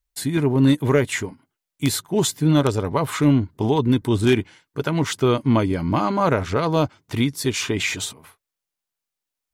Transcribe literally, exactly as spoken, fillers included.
инициированы врачом, искусственно разорвавшим плодный пузырь, потому что моя мама рожала тридцать шесть часов.